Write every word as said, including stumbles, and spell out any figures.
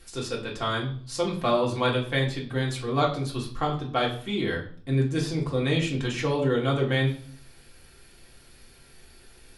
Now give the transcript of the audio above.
At the time, some fellows might have fancied Grant's reluctance was prompted by fear and a disinclination to shoulder another man